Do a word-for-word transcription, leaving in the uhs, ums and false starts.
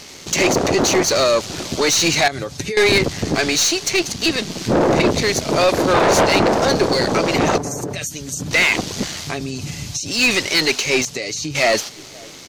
takes pictures of when she's having her period. I mean, she takes even pictures of her stank underwear. I mean, how disgusting is that? I mean, she even indicates that she has